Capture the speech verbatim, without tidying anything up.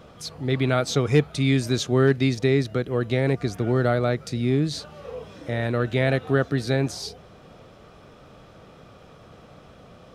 It's maybe not so hip to use this word these days, but organic is the word I like to use. And organic represents